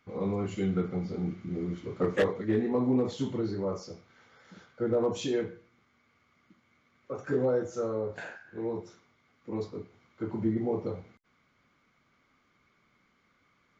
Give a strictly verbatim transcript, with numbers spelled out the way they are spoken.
Оно еще не до конца не вышло. Как-то я не могу на всю прозеваться. Когда вообще открывается вот просто как у бегемота.